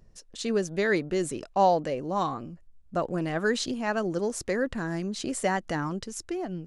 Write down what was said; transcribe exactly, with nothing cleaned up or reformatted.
She was very busy all day long, but whenever she had a little spare time, she sat down to spin.